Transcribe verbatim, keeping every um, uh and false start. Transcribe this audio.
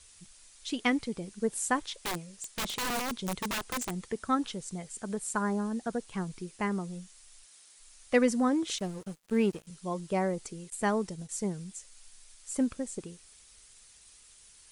She entered it with such airs as she imagined to represent the consciousness of the scion of a county family. There is one show of breeding vulgarity seldom assumes: simplicity.